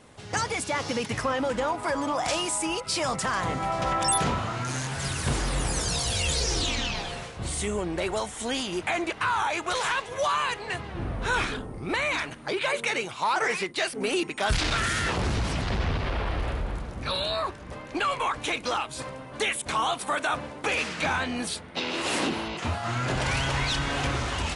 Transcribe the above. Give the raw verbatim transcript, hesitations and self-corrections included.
I'll just activate the Climo Dome for a little A C chill time. Soon they will flee, and I will have won! Man, are you guys getting hot, or is it just me? Because... No more kid gloves! This calls for the big guns!